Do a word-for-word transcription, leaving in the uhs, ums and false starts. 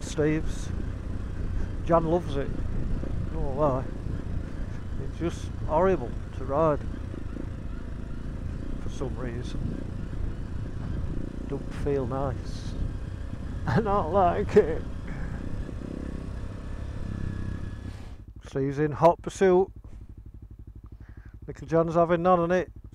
Steve's. Jan loves it. I don't know why. It's just horrible to ride for some reason. Don't feel nice. I don't like it. Steve's in hot pursuit. Little John's having none on it.